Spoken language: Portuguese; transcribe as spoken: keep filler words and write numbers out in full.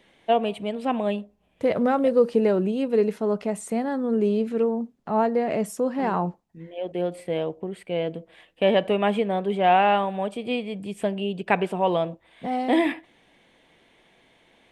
Geralmente, menos a mãe. Te- O meu amigo que leu o livro, ele falou que a cena no livro, olha, é surreal. Meu Deus do céu, cruz credo. Que eu já tô imaginando já um monte de, de, de sangue de cabeça rolando. É,